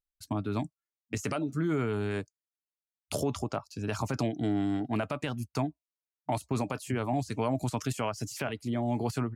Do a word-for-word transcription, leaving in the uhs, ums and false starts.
à deux ans. Mais c'était pas non plus euh, trop trop tard. C'est-à-dire qu'en fait, on on on n'a pas perdu de temps en se posant pas dessus avant. On s'est vraiment concentré sur satisfaire les clients, grossir le